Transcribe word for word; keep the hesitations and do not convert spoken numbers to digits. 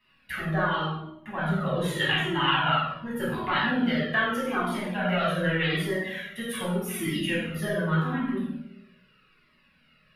吐到不管是狗屎还是拉到，那怎么办？那你的当这条线断掉的时候，的人生就从此一蹶不振了吗？当然不